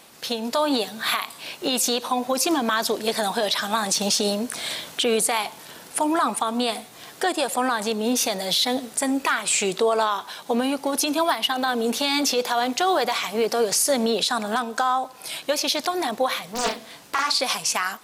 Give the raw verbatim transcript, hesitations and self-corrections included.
屏东沿海以及澎湖、金门、马祖也可能会有长浪的情形。至于在风浪方面，各地的风浪已经明显的升增大许多了。我们预估今天晚上到明天，其实台湾周围的海域都有四米以上的浪高，尤其是东南部海面、巴士海峡